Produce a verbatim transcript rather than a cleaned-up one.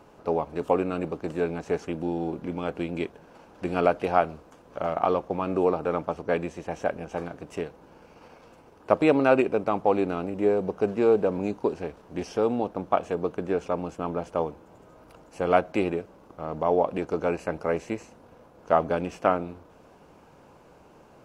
atau wang. Dia Paulina ni bekerja dengan saya seribu lima ratus ringgit dengan latihan uh, ala komando lah dalam pasukan edisi siasat yang sangat kecil. Tapi yang menarik tentang Paulina ni, dia bekerja dan mengikut saya di semua tempat saya bekerja selama sembilan belas tahun. Saya latih dia, uh, bawa dia ke garisan krisis, ke Afghanistan,